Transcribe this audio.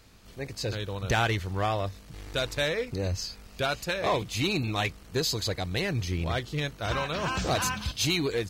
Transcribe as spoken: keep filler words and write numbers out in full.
I think it says Dottie from Rolla. Date? Yes. Date. Oh, Gene, like, this looks like a man Gene. Well, I can't, I don't know. Well, it's G, it's